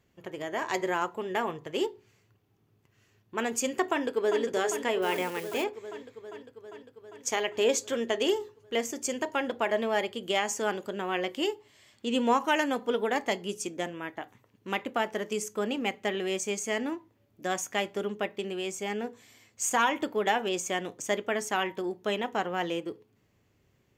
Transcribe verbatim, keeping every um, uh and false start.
ఉంటుంది కదా, అది రాకుండా ఉంటుంది. మనం చింతపండుకు బదులు దోసకాయ వాడామంటే చాలా టేస్ట్ ఉంటుంది. ప్లస్ చింతపండు పడని వారికి, గ్యాస్ అనుకున్న వాళ్ళకి ఇది మోకాళ్ళ నొప్పులు కూడా తగ్గించిద్ది అనమాట. మట్టి పాత్ర తీసుకొని మెత్తళ్ళు వేసేసాను, దోసకాయ తురుము పట్టింది వేసాను, సాల్ట్ కూడా వేసాను, సరిపడా సాల్ట్, ఉప్పు అయినా పర్వాలేదు.